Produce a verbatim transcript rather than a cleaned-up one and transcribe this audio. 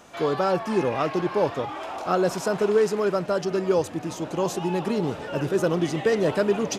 E va al tiro, alto di poco. Al sessantaduesimo il vantaggio degli ospiti su cross di Negrini. La difesa non disimpegna e Camillucci